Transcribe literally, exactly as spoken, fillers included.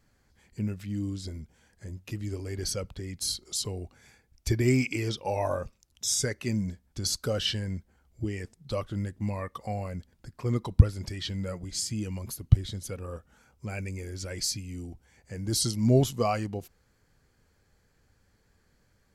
interviews and, and give you the latest updates. So today is our second discussion with Doctor Nick Mark on the clinical presentation that we see amongst the patients that are landing in his I C U. And this is most valuable